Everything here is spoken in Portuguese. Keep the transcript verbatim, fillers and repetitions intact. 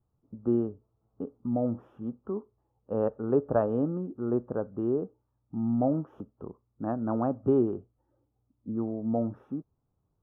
D, Monchito, é, letra M, letra D, Monchito, né? Não é D. E o Monchito